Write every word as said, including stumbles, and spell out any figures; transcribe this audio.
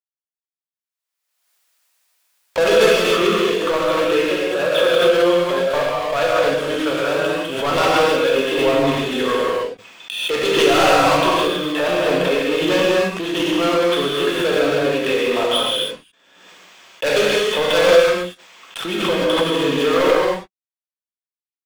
three point two million euro.